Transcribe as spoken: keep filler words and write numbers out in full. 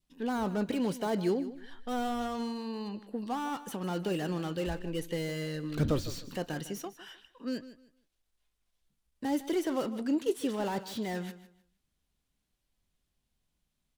La, în primul stadiu, um, cumva, sau în al doilea, nu în al doilea când este Catarsis. Catarsisul, trebuie să vă gândiți-vă la cine